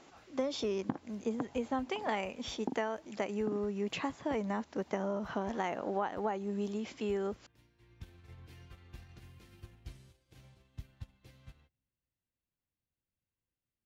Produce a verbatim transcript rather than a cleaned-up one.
then she is is something like she tell that you you trust her enough to tell her like what what you really feel.